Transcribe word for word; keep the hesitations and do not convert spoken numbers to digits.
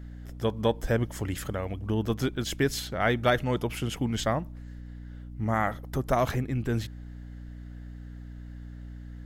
Dat, dat heb ik voor lief genomen. Ik bedoel, dat het spits, hij blijft nooit op zijn schoenen staan. Maar totaal geen intensiteit.